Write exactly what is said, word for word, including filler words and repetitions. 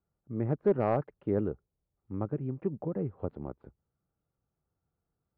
مےٚ ہیژٕ راتھ کیلہٕ، مگر یِم چھِ گۅڈے ہۄژمژٕ۔